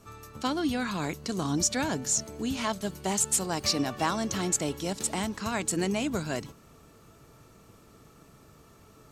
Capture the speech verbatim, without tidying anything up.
Follow your heart to Long's Drugs. We have the best selection of Valentine's Day gifts and cards in the neighborhood.